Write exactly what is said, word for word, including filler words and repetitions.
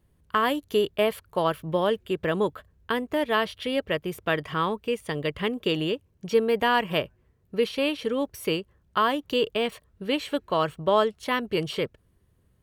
आई के F korfball के प्रमुख अंतर्राष्ट्रीय प्रतिस्पर्धाओं के संगठन के लिए जिम्मेदार है, विशेष रूप से आई के एफ़ विश्व कॉर्फ़बॉल चैंपियनशिप।